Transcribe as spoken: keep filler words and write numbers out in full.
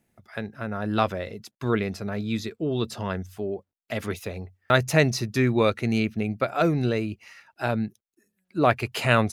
and, and I love it. It's brilliant. And I use it all the time for everything. I tend to do work in the evening, but only um, like account